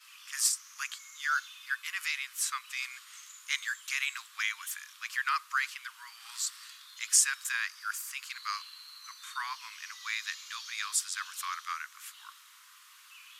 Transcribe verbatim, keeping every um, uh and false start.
Because, like, you're you're innovating something and you're getting away with it. Like, you're not breaking the rules, except that you're thinking about a problem in a way that nobody else has ever thought about it before.